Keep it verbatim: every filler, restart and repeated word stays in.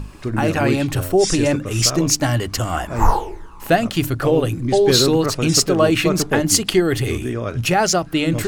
eight a m to four p m Eastern Standard Time. Thank you for calling All Sorts Installations and Security. Jazz up the entrance.